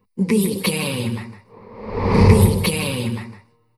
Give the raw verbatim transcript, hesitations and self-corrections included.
B game. B game.